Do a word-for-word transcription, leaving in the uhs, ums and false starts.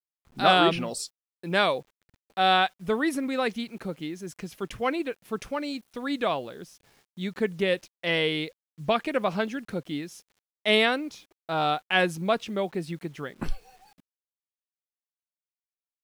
Not um, regionals. No. Uh, the reason we liked Eaton cookies is because for twenty to, for twenty-three dollars, you could get a bucket of one hundred cookies and uh, as much milk as you could drink.